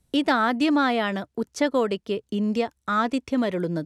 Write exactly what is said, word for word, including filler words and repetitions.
ഇതാദ്യമായാണ് ഉച്ചകോടിക്ക് ഇന്ത്യ ആതിഥ്യമരുളുന്നത്.